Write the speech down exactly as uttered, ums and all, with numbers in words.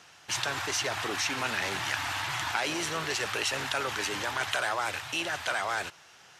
instantes se aproximan a ella. Ahí es donde se presenta lo que se llama trabar, ir a trabar.